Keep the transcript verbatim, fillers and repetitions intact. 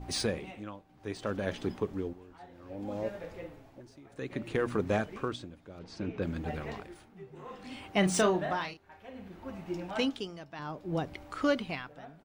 say, you know, they start to actually put real words in their own mouth and see if they could care for that person if God sent them into their life. And so by thinking about what could happen,